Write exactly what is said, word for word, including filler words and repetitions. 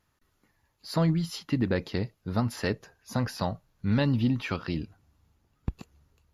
cent huit cité des Baquets, vingt-sept, cinq cents, Manneville-sur-Risle